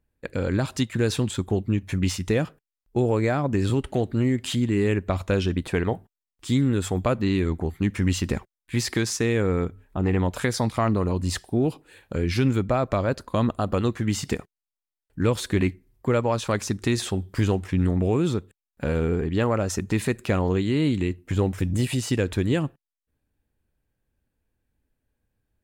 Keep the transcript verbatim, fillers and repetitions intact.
euh, l'articulation de ce contenu publicitaire au regard des autres contenus qu'il et elle partagent habituellement, qui ne sont pas des euh, contenus publicitaires. Puisque c'est euh, un élément très central dans leur discours, euh, je ne veux pas apparaître comme un panneau publicitaire. Lorsque les collaborations acceptées sont de plus en plus nombreuses, euh, eh bien voilà, cet effet de calendrier, il est de plus en plus difficile à tenir.